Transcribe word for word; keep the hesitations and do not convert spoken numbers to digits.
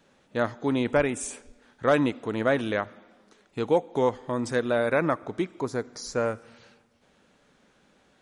ja kuni päris rannikuni välja. Ja kokku on selle rännaku pikkuseks